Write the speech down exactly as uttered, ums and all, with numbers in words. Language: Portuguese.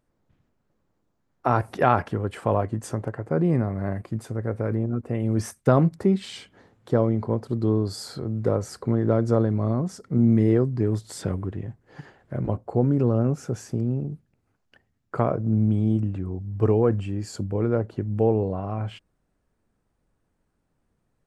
Aqui, ah, aqui eu vou te falar aqui de Santa Catarina, né? Aqui de Santa Catarina tem o Stammtisch, que é o encontro dos, das comunidades alemãs. Meu Deus do céu, guria. É uma comilança assim, ca- milho, broa disso, bolha daqui, bolacha.